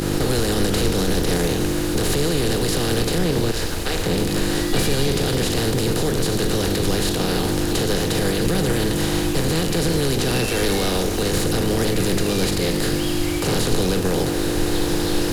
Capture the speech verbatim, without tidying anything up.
really on the table in that area. The failure that we saw in that area was, I think, a failure to understand the importance of the collective lifestyle to the Hutterian Brethren, and that doesn't really jive very well with a more individualistic, classical liberal